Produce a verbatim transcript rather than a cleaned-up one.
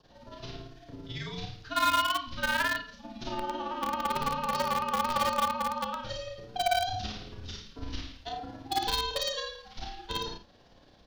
You come back for more.